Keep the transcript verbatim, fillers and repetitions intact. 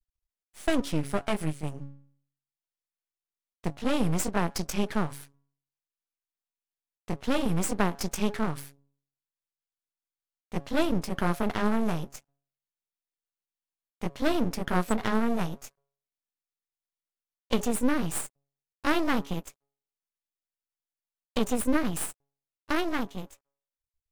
Thank you for everything. The plane is about to take off. The plane is about to take off. The plane took off an hour late. The plane took off an hour late. It is nice. I like it. It is nice. I like it.